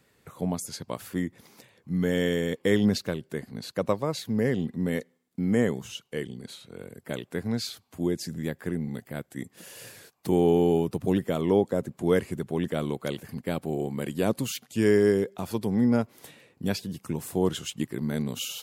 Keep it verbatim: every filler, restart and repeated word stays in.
ερχόμαστε σε επαφή με Έλληνες καλλιτέχνες. Κατά βάση με, Έλλη... με νέους Έλληνες ε, καλλιτέχνες που έτσι διακρίνουμε κάτι το, το πολύ καλό, κάτι που έρχεται πολύ καλό καλλιτεχνικά από μεριά τους. Και αυτό το μήνα, μιας και κυκλοφόρησε ο συγκεκριμένος